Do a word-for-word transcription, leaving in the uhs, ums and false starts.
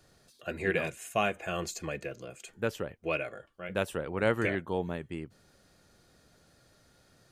I'm here you to know. add five pounds to my deadlift. That's right. Whatever, right? That's right. Whatever okay. your goal might be.